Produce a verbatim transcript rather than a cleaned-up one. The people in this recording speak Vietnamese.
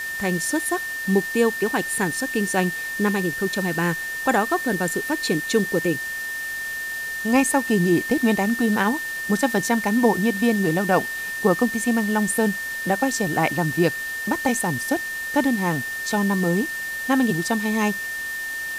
thành xuất sắc mục tiêu kế hoạch sản xuất kinh doanh năm hai nghìn không trăm hai mươi ba, qua đó góp phần vào sự phát triển chung của tỉnh. Ngay sau kỳ nghỉ Tết Nguyên đán Quý Mão, một trăm phần trăm cán bộ, nhân viên, người lao động của công ty xi măng Long Sơn đã quay trở lại làm việc, bắt tay sản xuất các đơn hàng cho năm mới. Năm hai nghìn không trăm hai mươi hai,